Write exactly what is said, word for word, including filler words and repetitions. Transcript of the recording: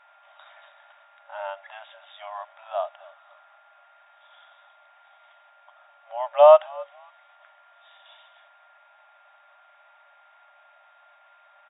And this is your blood. More blood.